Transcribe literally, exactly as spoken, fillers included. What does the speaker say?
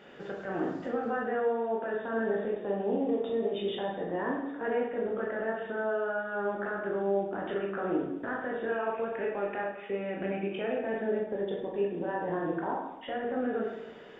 E vorba de o persoană de sex feminin de cincizeci și șase de ani, care este bucătăreasă în cadrul acelui cămin. Astăzi au fost recoltați beneficiarii, care sunt doisprezece copii cu grad de handicap și are semne de